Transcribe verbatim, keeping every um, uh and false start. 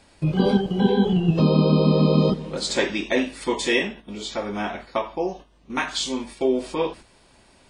Let's take the eight foot in and just have him out a couple. Maximum four foot.